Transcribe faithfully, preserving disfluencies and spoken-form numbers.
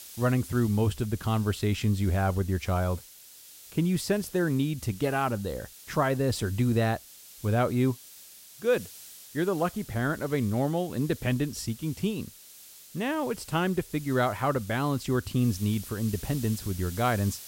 running through most of the conversations you have with your child? Can you sense their need to get out of there, try this or do that, without you? Good. You're the lucky parent of a normal, independence-seeking teen. Now it's time to figure out how to balance your teen's need for independence with your guidance